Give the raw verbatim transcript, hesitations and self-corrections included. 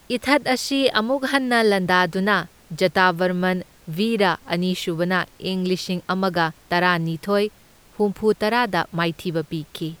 ꯏꯊꯠ ꯑꯁꯤ ꯑꯃꯨꯛ ꯍꯟꯅ ꯂꯥꯟꯗꯥꯗꯨꯅ ꯖꯇꯚꯔꯃꯟ ꯚꯤꯔꯥ ꯑꯅꯤꯁꯨꯕꯅ ꯏꯪ ꯂꯤꯁꯤꯡ ꯑꯃꯒ ꯇꯔꯥꯅꯤꯊꯣꯢ ꯍꯨꯝꯐꯨꯇꯔꯥꯗ ꯃꯥꯏꯊꯤꯕ ꯄꯤꯈꯤ꯫